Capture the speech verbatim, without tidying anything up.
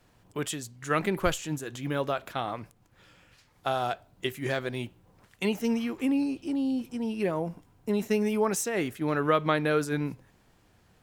which is drunken questions at gmail dot com. Uh, if you have any anything that you any any any you know anything that you want to say, if you want to rub my nose in